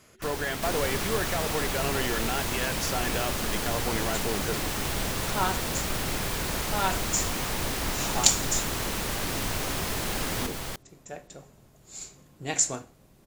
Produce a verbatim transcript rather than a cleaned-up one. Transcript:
program. By the way, if you are a California gun owner, you are not yet signed up for the California Rifle and Pistol. Hot. Hot. Hot. Tic-tac-toe. Next one.